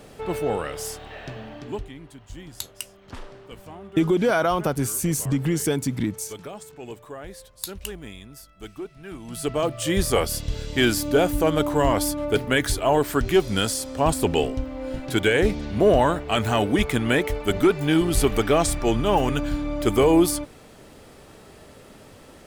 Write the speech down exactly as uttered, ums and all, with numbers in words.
before us. Looking to Jesus, the founder. It go there around thirty-six degrees centigrade. The gospel of Christ simply means the good news about Jesus, his death on the cross that makes our forgiveness possible. Today, more on how we can make the good news of the gospel known to those